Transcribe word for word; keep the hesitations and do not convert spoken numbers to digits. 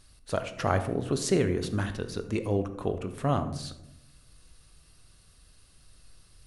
Such trifles were serious matters at the old court of France.